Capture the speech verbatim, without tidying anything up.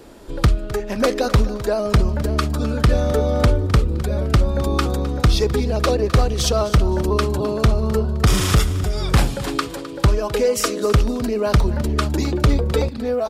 and make her cool down, oh, cool down, cool down, oh. She be na go dey cut the short, oh, oh, oh. For your case, you go do miracle, big, big, big miracle.